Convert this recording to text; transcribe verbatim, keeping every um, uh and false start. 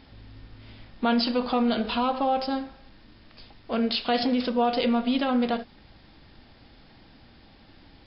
Manche bekommen ein paar Worte und sprechen diese Worte immer wieder und mit der